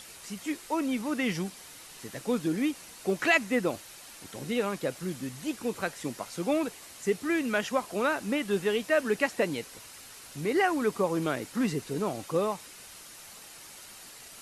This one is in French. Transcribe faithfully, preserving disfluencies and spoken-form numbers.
se situe au niveau des joues. C'est à cause de lui qu'on claque des dents. Autant dire hein, qu'à plus de dix contractions par seconde, c'est plus une mâchoire qu'on a, mais de véritables castagnettes. Mais là où le corps humain est plus étonnant encore,